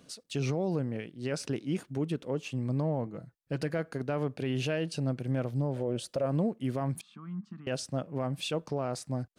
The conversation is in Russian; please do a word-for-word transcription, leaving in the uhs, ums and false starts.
тяжелыми, если их будет очень много. Это как, когда вы приезжаете, например, в новую страну, и вам все интересно, вам все классно,